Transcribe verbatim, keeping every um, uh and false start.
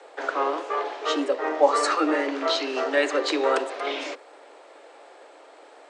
She's a boss woman, she knows what she wants.